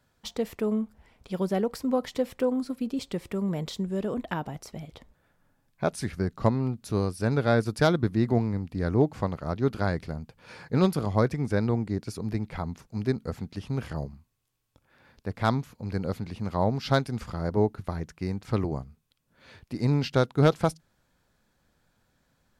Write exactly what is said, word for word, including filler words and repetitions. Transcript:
Stiftung, die Rosa-Luxemburg-Stiftung sowie die Stiftung Menschenwürde und Arbeitswelt. Herzlich willkommen zur Sendereihe Soziale Bewegungen im Dialog von Radio Dreieckland. In unserer heutigen Sendung geht es um den Kampf um den öffentlichen Raum. Der Kampf um den öffentlichen Raum scheint in Freiburg weitgehend verloren. Die Innenstadt gehört fast